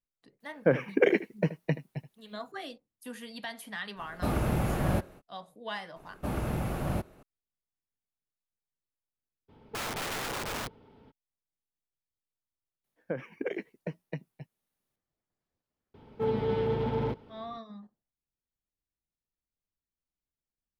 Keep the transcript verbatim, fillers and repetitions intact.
对，那你你们会就是一般去哪里玩呢？就是呃，户外的话。哦。